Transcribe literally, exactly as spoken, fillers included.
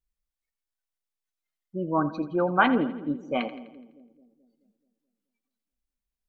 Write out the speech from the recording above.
He wanted your money, he said.